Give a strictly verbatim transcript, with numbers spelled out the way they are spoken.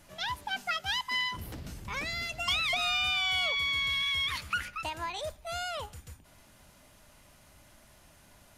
¡Este podemos! ¡Ah, no! ¡Te moriste!